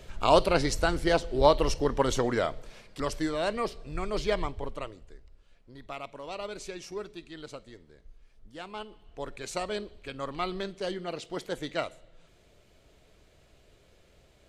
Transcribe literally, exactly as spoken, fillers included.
a otras instancias o a otros cuerpos de seguridad. Los ciudadanos no nos llaman por trámite, ni para probar a ver si hay suerte y quién les atiende. Llaman porque saben que normalmente hay una respuesta eficaz.